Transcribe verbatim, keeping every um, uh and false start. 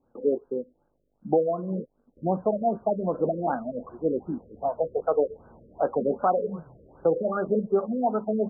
perché buoni non sono mai stati molto manuali, ecco, quello sì, sono sempre stato, ecco, per fare, per fare un esempio, uno per come